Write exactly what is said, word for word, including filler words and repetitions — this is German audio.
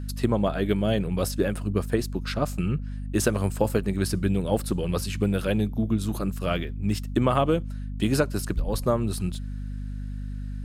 Das Thema mal allgemein und was wir einfach über Facebook schaffen, ist einfach im Vorfeld eine gewisse Bindung aufzubauen, was ich über eine reine Google-Suchanfrage nicht immer habe. Wie gesagt, es gibt Ausnahmen, das sind